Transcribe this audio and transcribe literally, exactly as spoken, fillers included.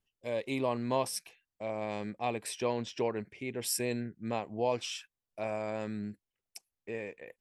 uh, Elon Musk, um, Alex Jones, Jordan Peterson, Matt Walsh, um, uh,